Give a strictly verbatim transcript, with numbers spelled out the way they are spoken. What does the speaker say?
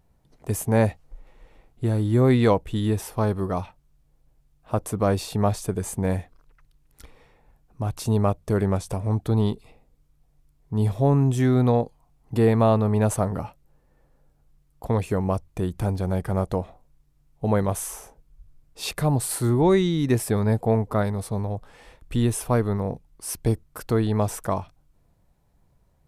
ですね。いや、いよいよ ピーエスファイブ が発売しましてですね、待ちに待っておりました。本当に日本中のゲーマーの皆さんがこの日を待っていたんじゃないかなと思います。しかもすごいですよね。今回のその ピーエスファイブ のスペックといいますか、